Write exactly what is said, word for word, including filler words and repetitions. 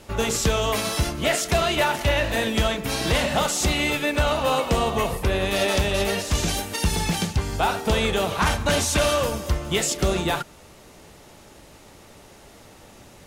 Doisho yesh koyach elyon lehoshiv no vofesh batoiro hak doisho yesh koyach